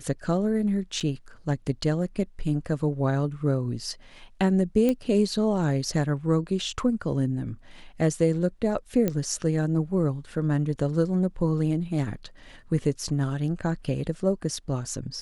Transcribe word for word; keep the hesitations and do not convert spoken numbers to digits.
the color in her cheek like the delicate pink of a wild rose, and the big hazel eyes had a roguish twinkle in them as they looked out fearlessly on the world from under the little Napoleon hat with its nodding cockade of locust blossoms.